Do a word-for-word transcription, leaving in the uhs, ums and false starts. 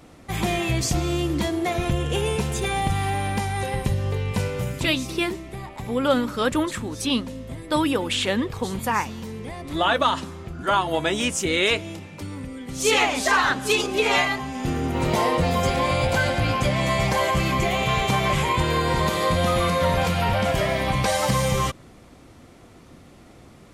这一天，不论何种处境，都有神同在。来吧，让我们一起献上今天。